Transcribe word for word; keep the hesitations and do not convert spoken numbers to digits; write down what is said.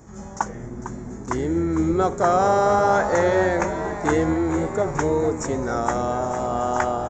Tim maka eng tim ka hu china